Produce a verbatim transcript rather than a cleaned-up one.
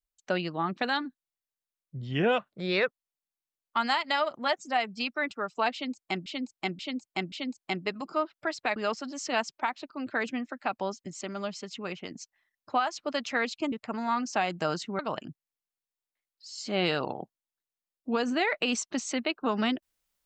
though you long for them? Yep. Yep. On that note, let's dive deeper into reflections, ambitions, ambitions, ambitions, and biblical perspective. We also discuss practical encouragement for couples in similar situations, plus what the church can do to come alongside those who are struggling. So, was there a specific moment